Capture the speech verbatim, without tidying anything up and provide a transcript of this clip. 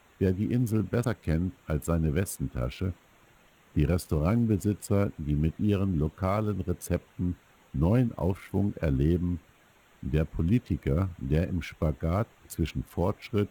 Wer die Insel besser kennt als seine Westentasche, die Restaurantbesitzer, die mit ihren lokalen Rezepten neuen Aufschwung erleben, der Politiker, der im Spagat zwischen Fortschritt